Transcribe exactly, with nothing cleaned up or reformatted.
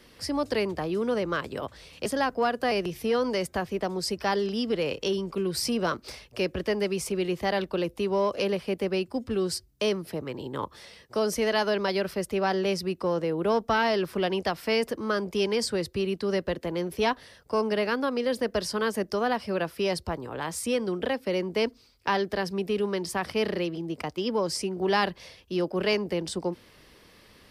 próximo treinta y uno de mayo. Es la cuarta edición de esta cita musical libre e inclusiva que pretende visibilizar al colectivo L G T B I Q plus, en femenino. Considerado el mayor festival lésbico de Europa, el Fulanita Fest mantiene su espíritu de pertenencia, congregando a miles de personas de toda la geografía española, siendo un referente al transmitir un mensaje reivindicativo, singular y ocurrente en su